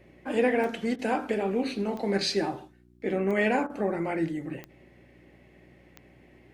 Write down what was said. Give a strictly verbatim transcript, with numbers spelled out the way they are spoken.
Era gratuïta per a l'ús no comercial, però no era programari lliure.